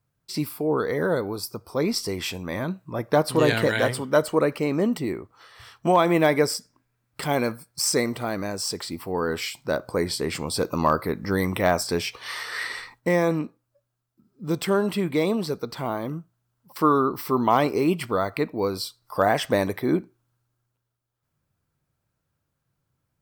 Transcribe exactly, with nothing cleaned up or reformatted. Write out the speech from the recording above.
sixty-four era was the PlayStation, man. Like that's what yeah, I ca- right? that's what that's what I came into. Well, I mean, I guess kind of same time as sixty-four-ish that PlayStation was hitting the market, Dreamcast-ish. And the turn two games at the time for for my age bracket was Crash Bandicoot,